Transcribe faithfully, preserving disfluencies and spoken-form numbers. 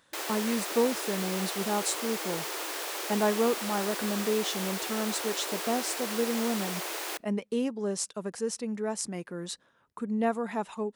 I used both their names without scruple, and I wrote my recommendation in terms which the best of living women and the ablest of existing dressmakers could never have hoped